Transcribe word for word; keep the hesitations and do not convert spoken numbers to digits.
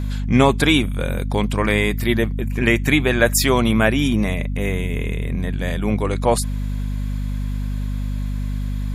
no triv contro le, tri, le trivellazioni marine e nel, lungo le coste